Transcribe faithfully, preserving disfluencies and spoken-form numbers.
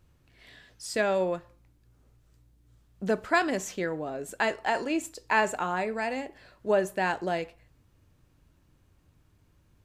So the premise here was, I, at least as I read it, was that like